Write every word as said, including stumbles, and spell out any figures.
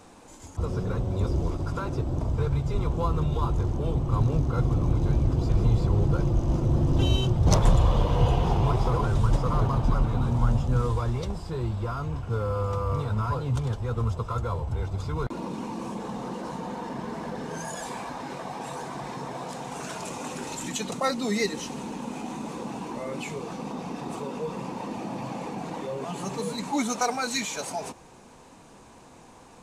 Сыграть не сможет. Кстати, приобретение Хуана Маты. О, кому, как вы думаете, очень сильнее всего ударит? Валенсия, Янг... Э... Нет, Нани... нет, я думаю, что Кагава прежде всего. Ты что-то по льду едешь? А что? А ты хуй затормозишь сейчас,